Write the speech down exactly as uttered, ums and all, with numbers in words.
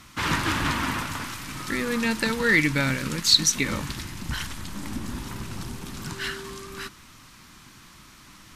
Really not that worried about it. Let's just go.